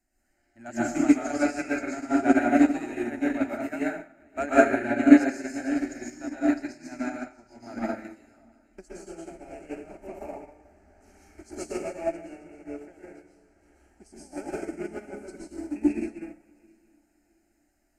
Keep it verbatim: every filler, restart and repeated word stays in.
En las últimas horas se representa el reglamento de Benito García, padre de la niña asesina que presuntamente asesinada por su madre.